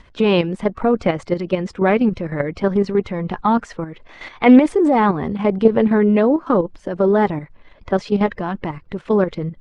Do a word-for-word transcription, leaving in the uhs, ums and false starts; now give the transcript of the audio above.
James had protested against writing to her till his return to Oxford, and Missus Allen had given her no hopes of a letter till she had got back to Fullerton.